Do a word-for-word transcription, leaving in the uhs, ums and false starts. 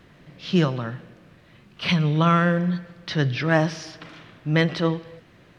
healer can learn to address mental